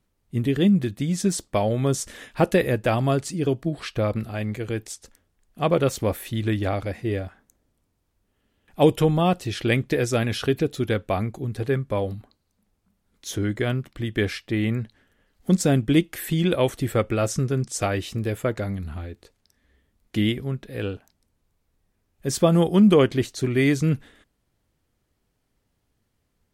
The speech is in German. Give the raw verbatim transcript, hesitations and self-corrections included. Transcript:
In die Rinde dieses Baumes hatte er damals ihre Buchstaben eingeritzt, aber das war viele Jahre her. Automatisch lenkte er seine Schritte zu der Bank unter dem Baum. Zögernd blieb er stehen, und sein Blick fiel auf die verblassenden Zeichen der Vergangenheit. G und L. Es war nur undeutlich zu lesen,